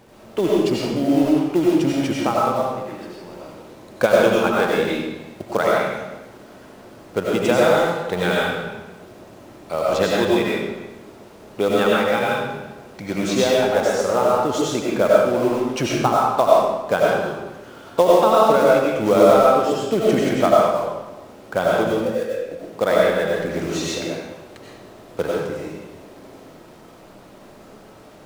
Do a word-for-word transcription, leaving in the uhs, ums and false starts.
tujuh puluh tujuh juta gandum ada di Ukraina. Berbicara dengan uh, Presiden Putin, beliau menyampaikan di Rusia ada seratus tiga puluh juta ton gandum. Total berarti dua ratus tujuh juta ton gandum Ukraina ada di Rusia. Berarti